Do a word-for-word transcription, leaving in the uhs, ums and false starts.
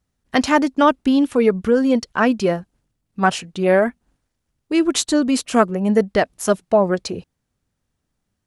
And had it not been for your brilliant idea, much dearer, we would still be struggling in the depths of poverty.